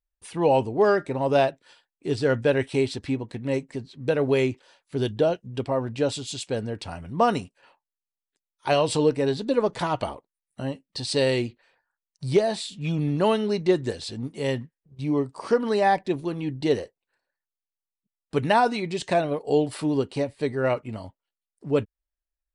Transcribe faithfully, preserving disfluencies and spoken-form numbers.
through all the work and all that, is there a better case that people could make? It's a better way for the D- Department of Justice to spend their time and money. I also look at it as a bit of a cop-out, right? To say, yes, you knowingly did this, and, and you were criminally active when you did it. But now that you're just kind of an old fool that can't figure out, you know, what